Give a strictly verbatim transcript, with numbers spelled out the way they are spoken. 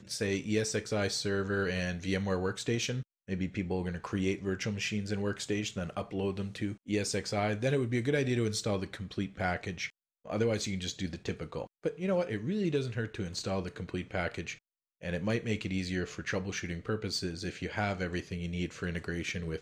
say E S X i server and VMware Workstation. Maybe people are going to create virtual machines in Workstation, then upload them to E S X i. Then it would be a good idea to install the complete package. Otherwise, you can just do the typical. But you know what? It really doesn't hurt to install the complete package. And it might make it easier for troubleshooting purposes if you have everything you need for integration with